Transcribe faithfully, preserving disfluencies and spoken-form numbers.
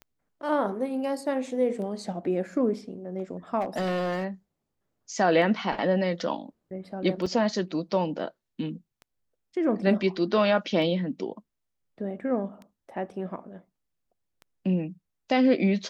啊，那应该算是那种小别墅型的那种 house。呃，小联排的那种，对，小也不联排算是独栋的，嗯，可能比这种挺好。独栋要便宜很多。对，这种还挺好的。嗯，但是渔